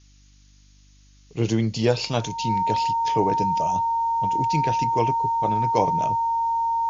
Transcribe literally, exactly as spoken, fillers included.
Rydw i'n deall nad wyt ti'n gallu clywed yn dda, ond wyt ti'n gallu gweld y cwpan yn y gornel?